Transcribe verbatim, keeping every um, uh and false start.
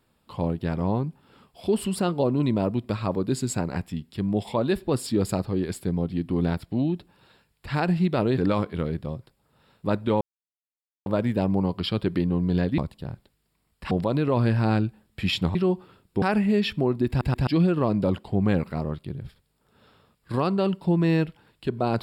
کارگران، خصوصا قانونی مربوط به حوادث صنعتی که مخالف با سیاست‌های استعماری دولت بود، طرحی برای اصلاح ارائه داد و داوری در مناقشات بین‌المللی ایجاد کرد. عنوان راه حل پیشنهادی رو با طرحش مورد توجه راندال کومر قرار گرفت. راندال کومر که بعد